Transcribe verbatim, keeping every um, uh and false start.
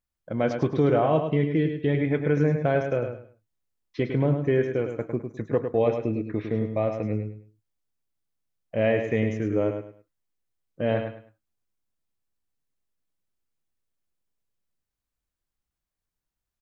é mais cultural, tinha que, tinha que representar essa, tinha que manter essa, essa, cu- esse propósito do que o filme passa mesmo. É a essência, exato. É,